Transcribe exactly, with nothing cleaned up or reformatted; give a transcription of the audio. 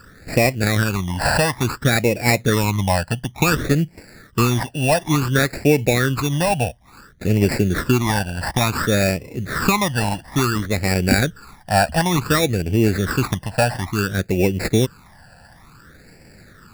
Stop now having the Surface tablet out there on the market. The question is, what is next for Barnes and Noble? Joining us in the studio to discuss uh, some of the theories behind that, uh, Emily Feldman, who is an assistant professor here at the Wharton School.